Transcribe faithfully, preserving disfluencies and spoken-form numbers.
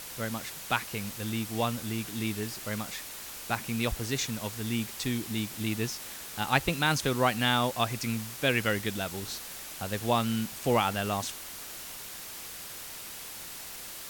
very much backing the League One league leaders, very much backing the opposition of the League Two league leaders. Uh, I think Mansfield right now are hitting very, very good levels. Uh, they've won four out of their last